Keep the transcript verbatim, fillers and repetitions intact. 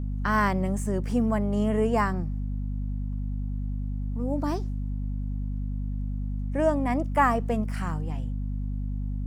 อ่านหนังสือพิมพ์วันนี้หรือยังรู้ไหมเรื่องนั้นกลายเป็นข่าวใหญ่